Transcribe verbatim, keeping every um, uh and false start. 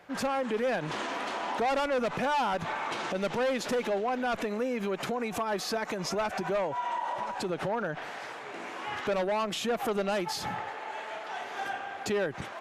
Timed it in, got under the pad, and the Braves take a one nothing lead with twenty-five seconds left to go. Back to the corner. It's been a long shift for the Knights. Tiered.